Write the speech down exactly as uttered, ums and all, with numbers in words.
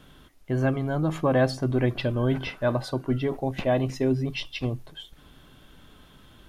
Examinando a floresta durante a noite, ela só podia confiar em seus instintos.